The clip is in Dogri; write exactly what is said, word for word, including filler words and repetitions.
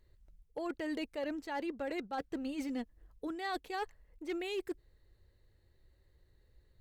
होटल दे कर्मचारी बड़े बदतमीज न। उ'न्नै आखेआ जे में इक